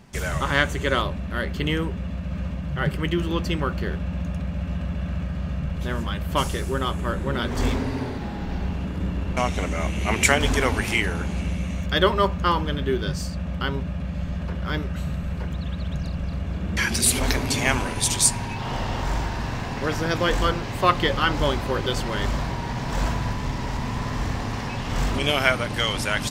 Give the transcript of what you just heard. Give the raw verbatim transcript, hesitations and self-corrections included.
Get out. I have to get out. Alright, can you... Alright, can we do a little teamwork here? Never mind. Fuck it. We're not part... We're not a team. What are you talking about? I'm trying to get over here. I don't know how I'm gonna do this. I'm... I'm... God, this fucking camera is just... Where's the headlight button? Fuck it. I'm going for it this way. We know how that goes, actually.